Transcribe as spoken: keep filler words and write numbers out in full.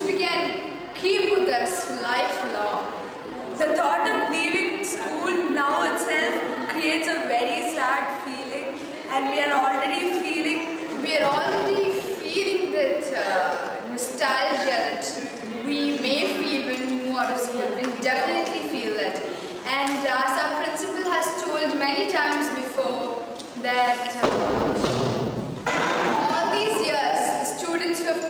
we can keep with us lifelong. The thought of leaving school now itself creates a very sad feeling, and we are already feeling, we are already feeling that uh, nostalgia that we may feel when we move out of school. We definitely feel that. And uh, as our principal has told many times before that uh, all these years, the students who have